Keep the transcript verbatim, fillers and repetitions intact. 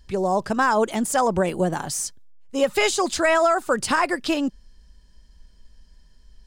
You'll all come out and celebrate with us. The official trailer for Tiger King